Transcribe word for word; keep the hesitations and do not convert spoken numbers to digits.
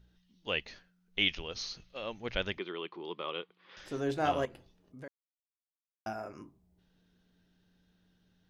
like ageless, um, which I think is really cool about it. So there's not um, like very, um